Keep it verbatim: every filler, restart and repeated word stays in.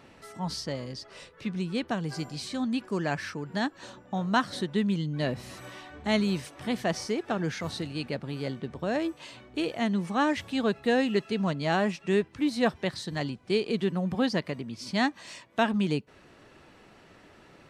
française, publié par les éditions Nicolas Chaudin en mars deux mille neuf. Un livre préfacé par le chancelier Gabriel de Broglie et un ouvrage qui recueille le témoignage de plusieurs personnalités et de nombreux académiciens, parmi lesquels